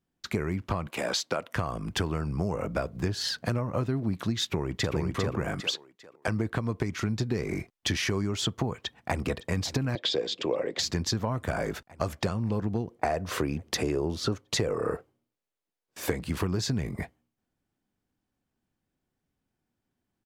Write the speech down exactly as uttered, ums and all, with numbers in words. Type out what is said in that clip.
scary podcast dot com to learn more about this and our other weekly storytelling, storytelling programs. Storytelling. And become a patron today to show your support and get instant access to our extensive archive of downloadable ad-free tales of terror. Thank you for listening.